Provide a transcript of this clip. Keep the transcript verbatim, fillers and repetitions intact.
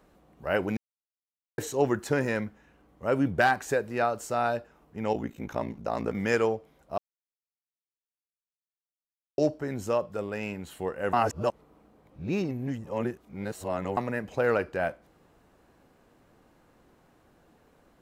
right? When he shifts over to him, right, we back set the outside. You know, we can come down the middle. Uh, opens up the lanes for everyone. Dominant player like that.